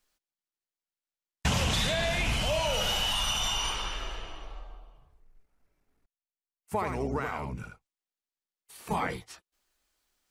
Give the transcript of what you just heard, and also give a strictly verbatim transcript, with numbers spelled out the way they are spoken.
Final round. Fight!